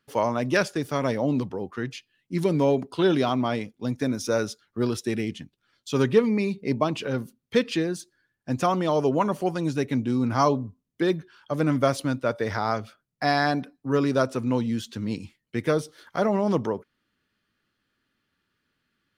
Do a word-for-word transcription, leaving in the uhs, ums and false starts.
And I guess they thought I owned the brokerage, even though clearly on my LinkedIn it says real estate agent. So they're giving me a bunch of pitches and telling me all the wonderful things they can do and how big of an investment that they have. And really that's of no use to me because I don't own the brokerage.